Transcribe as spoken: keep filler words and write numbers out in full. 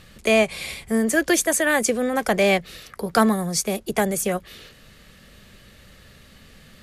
で、うん、ずっとひたすら自分の中でこう我慢をしていたんですよ。